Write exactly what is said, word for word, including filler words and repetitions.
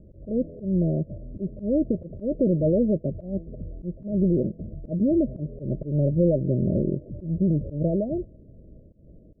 Впрочем, усвоить эту квоту рыболовы пока не смогли. Объемы, например, выловленные в середине февраля,